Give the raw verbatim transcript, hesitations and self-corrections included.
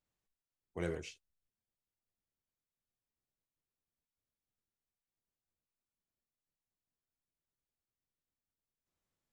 ولا يا باشا.